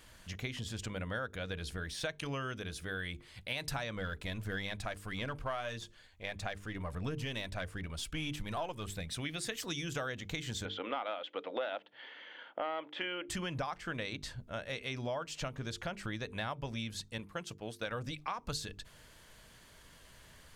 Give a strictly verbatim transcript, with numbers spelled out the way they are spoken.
education system in America that is very secular, that is very anti-American, very anti-free enterprise, anti-freedom of religion, anti-freedom of speech. I mean, all of those things. So we've essentially used our education system, not us, but the left, um, to to indoctrinate uh, a, a large chunk of this country that now believes in principles that are the opposite